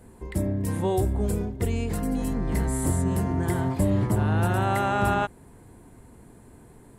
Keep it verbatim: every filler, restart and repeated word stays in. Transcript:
Vou cumprir minha sina. Ah.